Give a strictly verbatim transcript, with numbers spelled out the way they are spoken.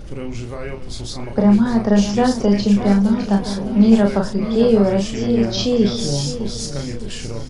Прямая трансляция чемпионата мира по хоккею Россия-Чехия.